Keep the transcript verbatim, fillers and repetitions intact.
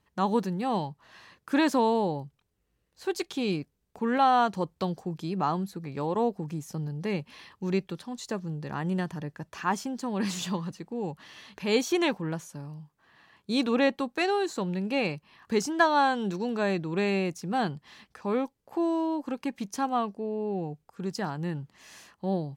나거든요. 그래서 솔직히 골라뒀던 곡이 마음속에 여러 곡이 있었는데 우리 또 청취자분들 아니나 다를까 다 신청을 해주셔가지고 배신을 골랐어요. 이 노래 또 빼놓을 수 없는 게 배신당한 누군가의 노래지만 결코 그렇게 비참하고 그러지 않은 어